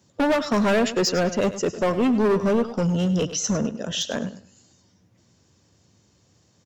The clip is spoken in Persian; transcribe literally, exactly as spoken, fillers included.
او و خواهرش به صورت اتفاقی گروه‌های خونی یکسانی داشتند.